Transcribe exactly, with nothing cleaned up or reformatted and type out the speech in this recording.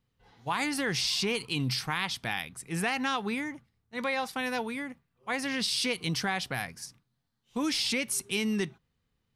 Why is there shit in trash bags? Is that not weird? Anybody else finding that weird? Why is there just shit in trash bags? Who shits in the